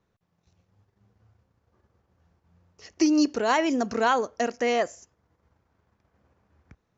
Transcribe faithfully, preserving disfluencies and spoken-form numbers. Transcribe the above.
ты неправильно брал ртс